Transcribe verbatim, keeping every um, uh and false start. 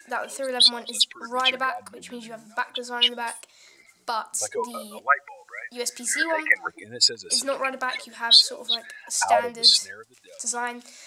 that the three eleven one is rider back, which means you have a back design in the back, but like a, the a light bulb, right? U S P C one is not rider back. You have sort of like a standard design.